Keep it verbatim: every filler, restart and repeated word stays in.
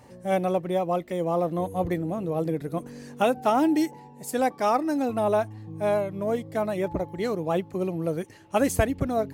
நல்லபடியாக வாழ்க்கையை வாழணும் அப்படின்னு வந்து வாழ்ந்துக்கிட்டு இருக்கோம். அதை தாண்டி சில காரணங்கள்னால நோய்க்கான ஏற்படக்கூடிய ஒரு வாய்ப்புகளும் உள்ளது. அதை சரி பண்ணுவதற்கு